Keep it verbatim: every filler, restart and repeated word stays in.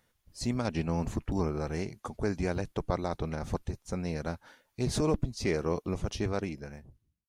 Si immagina un futuro da re con quel dialetto parlato nella Fortezza Nera e il solo pensiero lo faceva ridere.